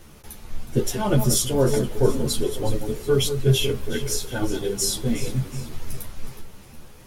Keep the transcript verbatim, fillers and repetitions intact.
The town of historic importance was one of the first bishoprics founded in Spain.